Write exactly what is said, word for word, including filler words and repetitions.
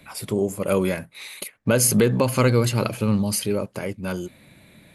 حسيته اوفر قوي يعني. بس بقيت بتفرج يا باشا على الافلام المصري بقى بتاعتنا